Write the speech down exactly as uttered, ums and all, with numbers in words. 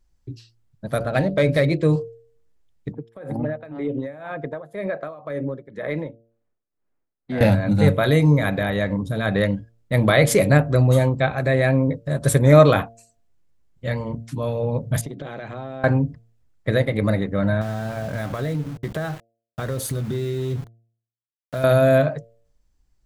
Nah, tantangannya pengen kayak gitu. Itu pasti Oh, kebanyakan diemnya, kita pasti kan nggak tahu apa yang mau dikerjain nih. Nah, iya, nanti betul. paling ada yang misalnya ada yang yang baik sih enak, temu yang ka- ada yang eh, tersenior lah, yang mau ngasih kita arahan, kita kayak gimana gitu. Nah, nah, paling kita harus lebih eh,